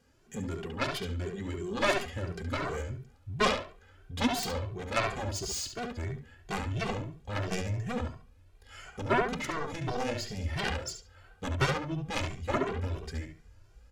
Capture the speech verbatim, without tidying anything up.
in the direction that you would like him to go in, but do so without him suspecting that you are leading him. The more control he believes he has, the better will be your ability